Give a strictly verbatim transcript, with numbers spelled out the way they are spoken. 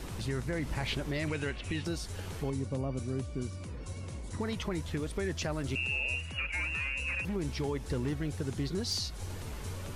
You're a very passionate man, whether it's business or your beloved Roosters. twenty twenty-two, it's been a challenging. Have you enjoyed delivering for the business?